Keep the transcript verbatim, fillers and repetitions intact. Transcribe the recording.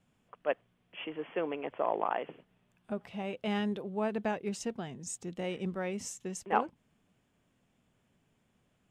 but she's assuming it's all lies. Okay, and what about your siblings? Did they embrace this book? No.